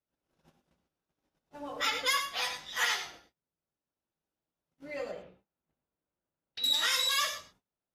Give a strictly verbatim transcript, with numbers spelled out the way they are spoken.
And what was it? Really?